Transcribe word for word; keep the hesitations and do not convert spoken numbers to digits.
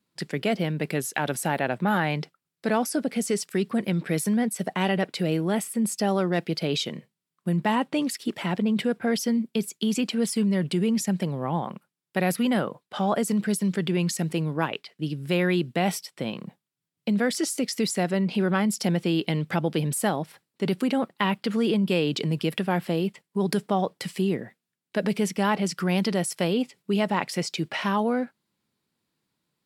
to forget him because out of sight, out of mind, but also because his frequent imprisonments have added up to a less than stellar reputation. When bad things keep happening to a person, it's easy to assume they're doing something wrong. But as we know, Paul is in prison for doing something right, the very best thing. In verses six through seven, he reminds Timothy, and probably himself, that if we don't actively engage in the gift of our faith, we'll default to fear. But because God has granted us faith, we have access to power,